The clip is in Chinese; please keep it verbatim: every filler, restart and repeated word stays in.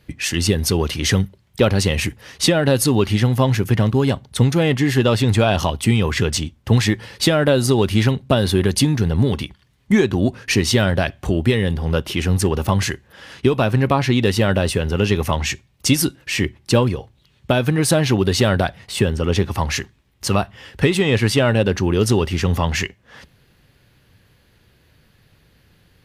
实现自我提升。调查显示，新二代自我提升方式非常多样，从专业知识到兴趣爱好均有涉及。同时，新二代的自我提升伴随着精准的目的。阅读是新二代普遍认同的提升自我的方式，有 百分之八十一 的新二代选择了这个方式。其次是交友， 百分之三十五 的新二代选择了这个方式。此外，培训也是新二代的主流自我提升方式。